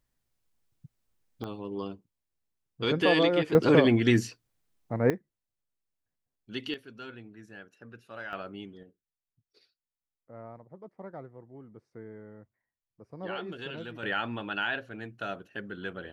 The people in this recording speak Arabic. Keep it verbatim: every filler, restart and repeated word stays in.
اه والله. طب بس انت انت ليك ايه في رايك يا الدوري اسطى؟ الانجليزي؟ انا ايه؟ ليك ايه في الدوري الانجليزي؟ يعني بتحب تتفرج على مين يعني؟ آه، انا بحب اتفرج على ليفربول بس. بس انا يا رايي عم غير السنه دي. الليفر يا عم، ما انا عارف ان انت بتحب الليفر